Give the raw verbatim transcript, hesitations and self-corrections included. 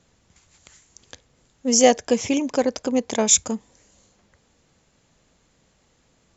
взятка фильм короткометражка